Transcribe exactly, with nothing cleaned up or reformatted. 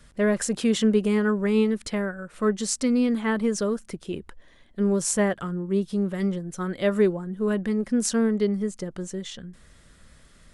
Their execution began a reign of terror, for Justinian had his oath to keep, and was set on wreaking vengeance on everyone who had been concerned in his deposition.